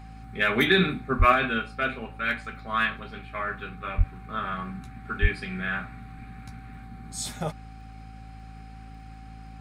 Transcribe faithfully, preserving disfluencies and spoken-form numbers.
Yeah, we didn't provide the special effects. The client was in charge of uh, um, producing that. So